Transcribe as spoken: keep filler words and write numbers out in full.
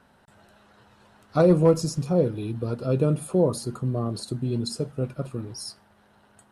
I avoid this entirely, but I don't force the commands to be in a separate utterance.